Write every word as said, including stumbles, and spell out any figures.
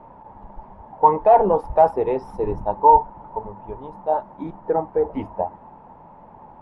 Juan Carlos Cáceres se destacó como pianista y trompetista.